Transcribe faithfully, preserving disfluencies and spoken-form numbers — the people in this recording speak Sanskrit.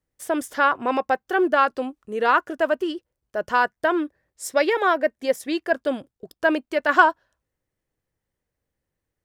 संस्था मम पत्रं दातुं निराकृतवती, तथा तं स्वयमागत्य स्वीकर्तुम् उक्तमित्यतः